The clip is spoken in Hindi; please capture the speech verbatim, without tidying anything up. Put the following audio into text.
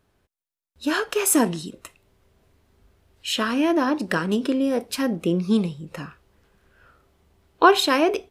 यह कैसा गीत? शायद आज गाने के लिए अच्छा दिन ही नहीं था, और शायद